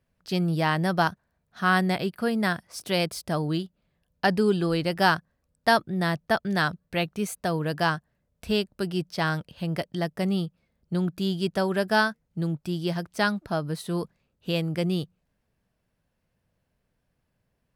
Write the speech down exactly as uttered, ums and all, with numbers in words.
ꯆꯤꯟ ꯌꯥꯅꯕ ꯍꯥꯟꯅ ꯑꯩꯈꯣꯏꯅ ꯁ꯭ꯇ꯭ꯔꯦꯠꯆ ꯇꯧꯏ, ꯑꯗꯨ ꯂꯣꯏꯔꯒ ꯇꯞꯅ ꯇꯞꯅ ꯄ꯭ꯔꯦꯛꯇꯤꯁ ꯇꯧꯔꯒ ꯊꯦꯛꯄꯒꯤ ꯆꯥꯡ ꯍꯦꯟꯒꯠꯂꯛꯀꯅꯤ, ꯅꯨꯡꯇꯤꯒꯤ ꯇꯧꯔꯒ ꯅꯨꯡꯇꯤꯒꯤ ꯍꯛꯆꯥꯡ ꯐꯕꯁꯨ ꯍꯦꯟꯒꯅꯤ꯫